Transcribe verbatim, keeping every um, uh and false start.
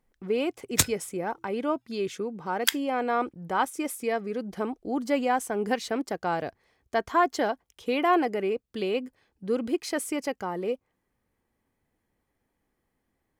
वेथ् इत्यस्य ऐरोप्येषु भारतीयानां दास्यस्य विरुद्धम् ऊर्जया सङ्घर्षं चकार, तथा च खेडा नगरे प्लेग्, दुर्भिक्षस्य च काले